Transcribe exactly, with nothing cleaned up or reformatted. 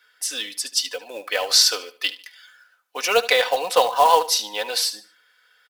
至于自己的目标设定。我觉得给洪总好好几年的时